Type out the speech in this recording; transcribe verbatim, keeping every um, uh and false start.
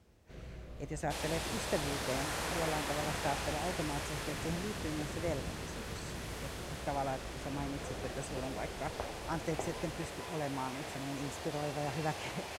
Että jos ajattelee ystävyyteen, jollain tavalla sitä ajattelee automaattisesti, että siihen liittyy myös se velvollisuus. Että tavallaan, että sä mainitsit, että sulla on vaikka anteeksi, etten pysty olemaan itse niin inspiroiva ja hyvä